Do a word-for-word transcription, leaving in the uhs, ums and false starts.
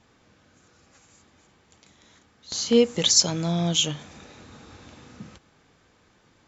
все персонажи